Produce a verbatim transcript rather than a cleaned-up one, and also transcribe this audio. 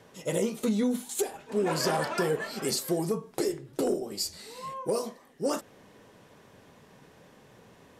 It ain't for you fat boys out there, it's for the big boys. Well, what?